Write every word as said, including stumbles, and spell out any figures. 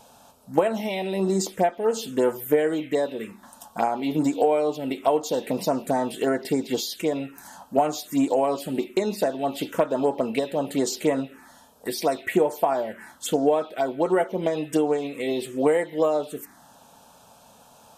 When handling these peppers, they're very deadly. Um, even the oils on the outside can sometimes irritate your skin. Once the oils from the inside, once you cut them open, get onto your skin, it's like pure fire. So what I would recommend doing is wear gloves. If